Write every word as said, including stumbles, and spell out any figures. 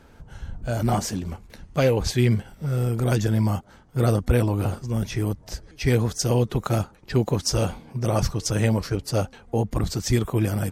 naseljima. Pa evo svim građanima grada Preloga, znači od Čehovca, Otoka, Čukovca, Draskovca, Hemoševca, Oprovca, Cirkovljana i